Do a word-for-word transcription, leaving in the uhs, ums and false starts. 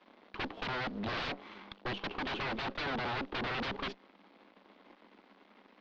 On se retrouve déjà en vingtaine de minutes pour regarder après.